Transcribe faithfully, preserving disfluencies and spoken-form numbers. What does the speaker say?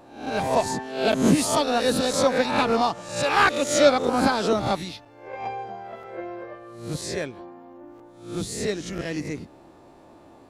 La force, la puissance de la résurrection, véritablement, c'est là que Dieu va commencer à agir dans ta vie. Le ciel, le ciel est une réalité.